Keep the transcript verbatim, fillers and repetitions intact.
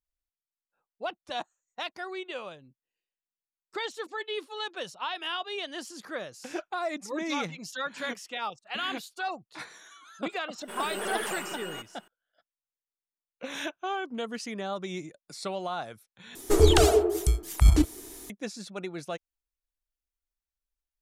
What the heck are we doing? Christopher D. Philippus. I'm Albie, and this is Chris. Hi, it's We're me. We're talking Star Trek Scouts, and I'm stoked. We got a surprise Star Trek series. I've never seen Albie so alive. I think this is what he was like.